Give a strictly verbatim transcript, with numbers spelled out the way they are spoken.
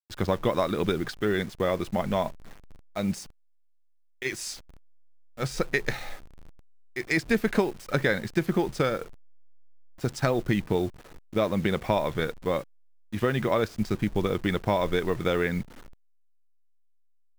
It's because I've got that little bit of experience where others might not. And it's it, it's difficult. Again, it's difficult to to tell people without them being a part of it. But you've only got to listen to the people that have been a part of it, whether they're in